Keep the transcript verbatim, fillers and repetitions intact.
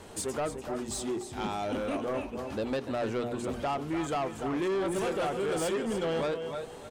C'est quand les policiers. Ah, donc, les maîtres majeurs, tout ça. T'amuses à voler.